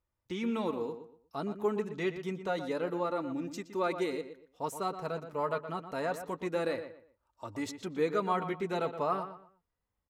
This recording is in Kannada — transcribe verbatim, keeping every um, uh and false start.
ಟೀಮ್ನೋರು ಅನ್ಕೊಂಡಿದ್ ಡೇಟ್ಗಿಂತ ಎರಡ್ ವಾರ ಮುಂಚಿತ್ವಾಗೇ ಹೊಸ ಥರದ್ ಪ್ರಾಡಕ್ಟ್ನ ತಯಾರ್ಸ್ಕೊಟ್ಟಿದಾರೆ. ಅದೆಷ್ಟ್ ಬೇಗ ಮಾಡ್ಬಿಟಿದಾರಪ್ಪ!